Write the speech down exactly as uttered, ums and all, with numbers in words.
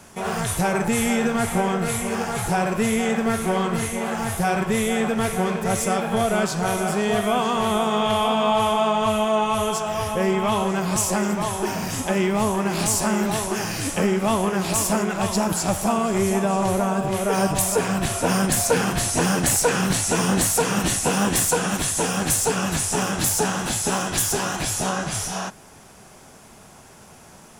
تردید مکن تردید مکن تردید مکن تصورش هم زیباست. ایوان حسن ایوان حسن ایوان حسن عجب صفایی دارد. حسن حسن حسن حسن حسن حسن حسن حسن